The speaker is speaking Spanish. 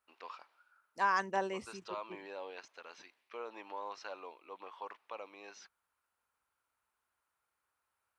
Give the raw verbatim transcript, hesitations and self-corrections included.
antoja. Ándale, sí, Entonces, toda mi porque vida voy a estar así, pero ni modo, o sea, lo lo mejor para mí es